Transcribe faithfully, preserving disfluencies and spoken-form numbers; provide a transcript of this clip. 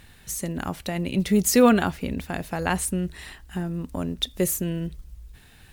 ein bisschen auf deine Intuition auf jeden Fall verlassen ähm, und wissen,